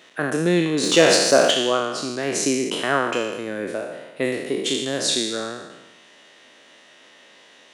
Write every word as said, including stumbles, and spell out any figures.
And the moon was just such a one as you may see the cow jumping over in the pictured nursery rhyme.